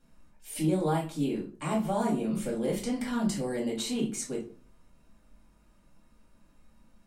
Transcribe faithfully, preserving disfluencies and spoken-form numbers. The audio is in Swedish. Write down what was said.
Feel like you. Add volume for lift and contour in the cheeks with